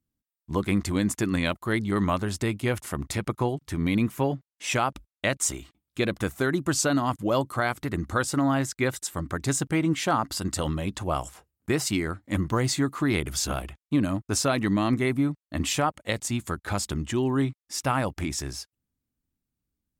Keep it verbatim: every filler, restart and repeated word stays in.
Looking to instantly upgrade your Mother's Day gift from typical to meaningful? Shop Etsy. Get up to thirty percent off well-crafted and personalized gifts from participating shops until May twelfth. This year, embrace your creative side. You know, the side your mom gave you. And shop Etsy for custom jewelry, style pieces,